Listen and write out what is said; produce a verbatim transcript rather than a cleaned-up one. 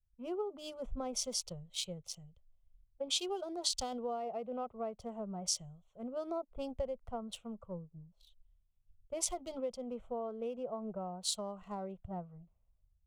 "You will be with my sister," she had said, "and she will understand why I do not write to her myself, and will not think that it comes from coldness." This had been written before Lady Ongar saw Harry Clavering.